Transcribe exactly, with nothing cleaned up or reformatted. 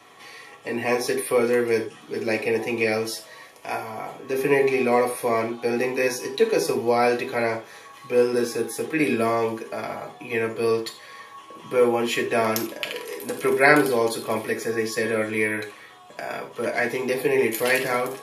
enhance it further with, with like anything else. Uh, definitely a lot of fun building this. It took us a while to kind of build this. It's a pretty long uh, you know build, but once you're done, uh, the program is also complex, as I said earlier, uh, but I think definitely try it out.